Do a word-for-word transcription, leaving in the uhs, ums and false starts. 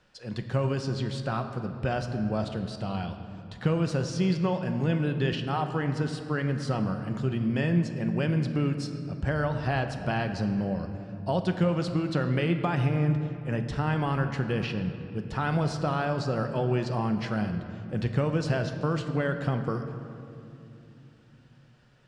And Tecovas is your stop for the best in Western style. Tecovas has seasonal and limited edition offerings this spring and summer, including men's and women's boots, apparel, hats, bags, and more. All Tecovas boots are made by hand in a time-honored tradition with timeless styles that are always on trend. And Tecovas has first wear comfort